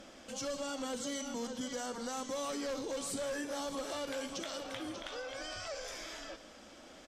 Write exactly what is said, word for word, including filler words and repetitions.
چوبم از این بود دیدم لبای حسینم حرکت